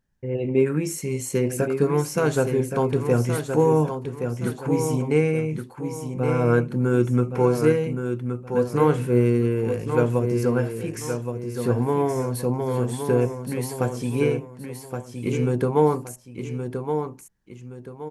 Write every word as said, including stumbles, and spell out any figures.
Et- Mais oui, c'est, c'est Et- Mais oui, exactement ça. c'est, c'est J'avais le temps de exactement faire du ça. J'avais le temps sport, de faire du de sport, de cuisiner, bah, cuisiner, de me, de me bah, de poser. me, de me Maintenant, je poser. vais, je vais Maintenant, je avoir des horaires vais, je vais fixes. avoir des horaires fixes. Sûrement, sûrement, je serai Sûrement, plus sûrement, je serai fatigué plus et je fatigué. me demande Et je me demande, et je me demande.